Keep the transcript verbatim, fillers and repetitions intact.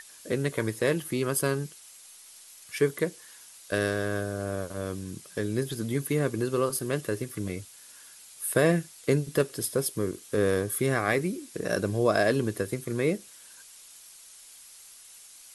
إن كمثال في مثلا شركة آم، نسبة الديون فيها بالنسبة لرأس المال تلاتين في المية، فأنت بتستثمر آه، فيها عادي، أدم هو أقل من تلاتين في المية